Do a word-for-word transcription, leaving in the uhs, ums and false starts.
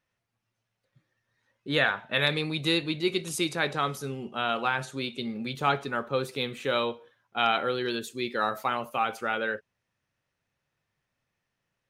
Yeah, and I mean, we did we did get to see Ty Thompson uh, last week, and we talked in our post game show uh, earlier this week, or our final thoughts rather.